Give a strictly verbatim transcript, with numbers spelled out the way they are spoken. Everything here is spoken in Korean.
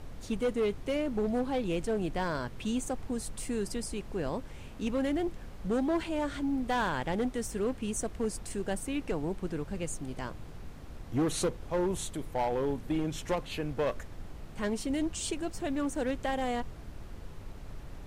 기대될 때 뭐뭐 할 예정이다, be supposed to 쓸 수 있고요. 이번에는 뭐뭐 해야 한다 라는 뜻으로 be supposed to가 쓰일 경우 보도록 하겠습니다. You're supposed to follow the instruction book. 당신은 취급 설명서를 따라야